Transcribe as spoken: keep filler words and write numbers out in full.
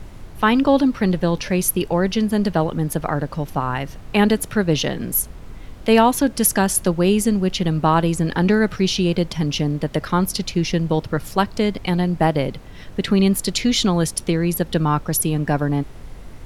Feingold and Prindiville trace the origins and developments of Article five and its provisions. They also discuss the ways in which it embodies an underappreciated tension that the Constitution both reflected and embedded between institutionalist theories of democracy and governance